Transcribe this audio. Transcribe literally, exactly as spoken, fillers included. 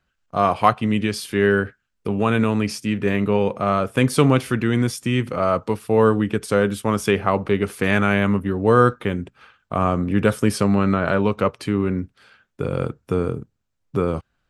uh, Hockey Media Sphere, the one and only Steve Dangle. Uh, thanks so much for doing this, Steve. Uh, before we get started, I just want to say how big a fan I am of your work, and um, you're definitely someone I, I look up to in the the the